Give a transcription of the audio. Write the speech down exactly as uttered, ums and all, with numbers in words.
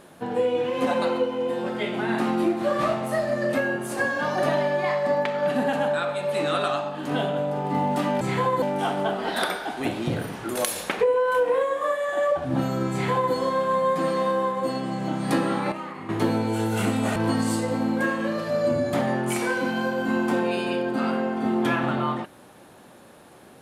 เก่งมากเอากินสีแล้วเหรอวิ่งนี่ล่วง